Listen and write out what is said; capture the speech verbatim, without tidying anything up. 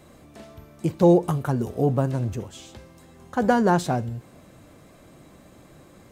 Ito ang kalooban ng Diyos. Kadalasan,